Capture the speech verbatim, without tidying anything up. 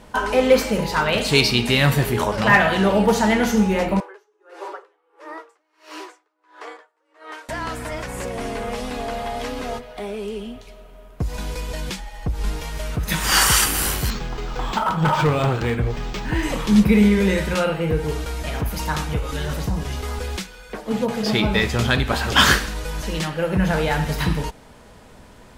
El este, ¿sabes? Sí, sí, tiene once fijos, ¿no? Claro, y luego pues sale lo suyo. ¿eh? Otro larguero. Increíble, otro larguero, tú. El once está, yo creo que el once está muy bien. Uy, ¿qué sí, de hecho no sabe ni pasarla. Sí, no, creo que no sabía antes tampoco.